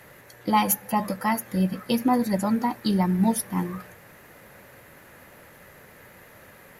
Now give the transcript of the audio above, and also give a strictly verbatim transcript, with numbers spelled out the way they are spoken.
La Stratocaster es más redonda y la Mustang.